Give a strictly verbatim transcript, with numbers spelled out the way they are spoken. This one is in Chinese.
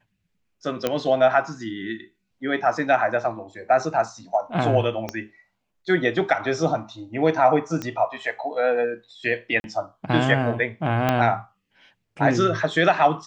怎怎么说呢？他自己，因为他现在还在上中学，但是他喜欢做的东西，嗯、就也就感觉是很挺，因为他会自己跑去学呃学编程，就学 coding 啊，啊还是还学了好